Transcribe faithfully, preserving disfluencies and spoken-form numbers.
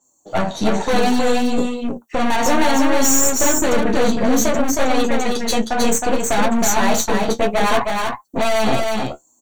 Aqui foi, foi mais ou menos tranquilo, porque eu não sei como você aí, a gente tinha que ter inscrição no site, tinha que pegar é,